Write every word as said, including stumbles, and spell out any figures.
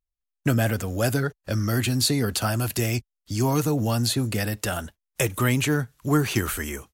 No matter the weather, emergency, or time of day, you're the ones who get it done. At Grainger, we're here for you